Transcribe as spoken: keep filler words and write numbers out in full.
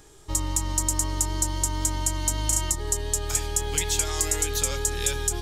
We can chill on the rooftop, yeah.